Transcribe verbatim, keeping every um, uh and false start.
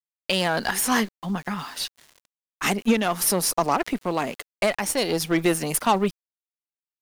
And I was like, oh my gosh. I, you know, so a lot of people are like, and I said it's revisiting. It's called re-